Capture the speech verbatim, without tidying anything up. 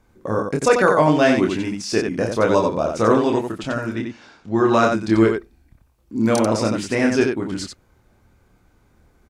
Or it's like our own language in each city. That's what I love about it. It's our own little fraternity. We're allowed to do it. No one else understands it. We're just